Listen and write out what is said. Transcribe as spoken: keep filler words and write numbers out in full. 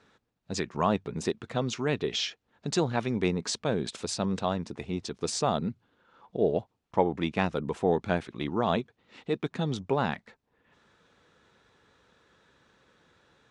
As it ripens, it becomes reddish, until having been exposed for some time to the heat of the sun, or probably gathered before perfectly ripe, it becomes black.